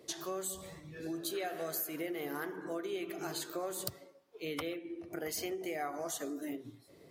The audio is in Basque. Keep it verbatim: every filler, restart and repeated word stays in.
askoz gutxiago zirenean, horiek askoz ere presenteago zeuden.